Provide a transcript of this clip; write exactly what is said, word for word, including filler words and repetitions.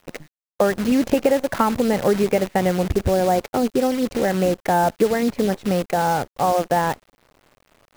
or do you take it as a compliment, or do you get offended when people are like, oh, you don't need to wear makeup, you're wearing too much makeup, all of that?